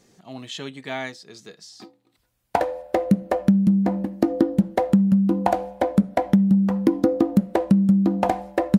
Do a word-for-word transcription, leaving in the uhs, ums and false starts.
I want to show you guys is this.